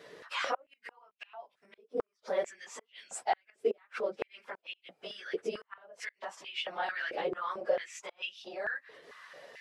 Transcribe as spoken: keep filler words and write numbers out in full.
how do you go about making these plans and decisions? And I guess the actual getting from A to B, like, do you have a certain destination in mind where, like, I know I'm going to stay here?